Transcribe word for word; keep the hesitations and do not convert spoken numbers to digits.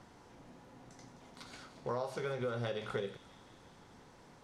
We're also going to go ahead and create